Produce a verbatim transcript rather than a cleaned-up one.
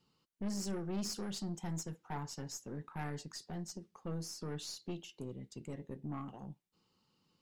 This is a resource-intensive process that requires expensive closed-source speech data to get a good model.